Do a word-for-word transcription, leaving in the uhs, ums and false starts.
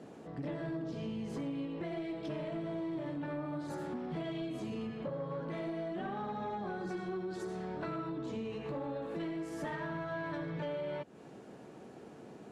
Grandes e pequenos, reis e poderosos, hão de confessar.